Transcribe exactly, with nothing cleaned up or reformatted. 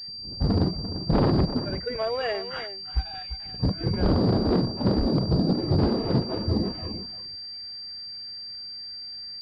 Gotta clean my lens.